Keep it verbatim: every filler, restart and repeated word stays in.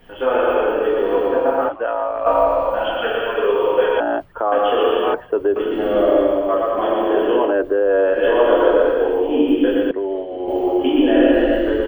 Ca acest parc să devină mai multe zone de pentru tine.